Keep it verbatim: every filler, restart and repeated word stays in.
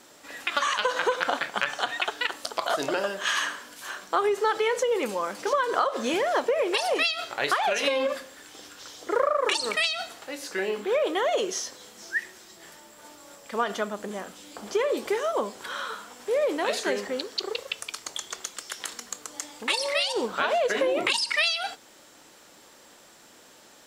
Boxing man. Oh, he's not dancing anymore. Come on. Oh, yeah. Very nice. Ice cream. Ice cream. Ice cream. Very nice. Come on, jump up and down. There you go. Very nice ice cream. Ice cream. Ooh, hi, ice cream. Ice cream.